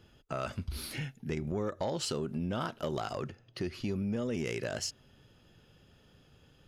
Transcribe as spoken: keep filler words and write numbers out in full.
Uh, they were also not allowed to humiliate us.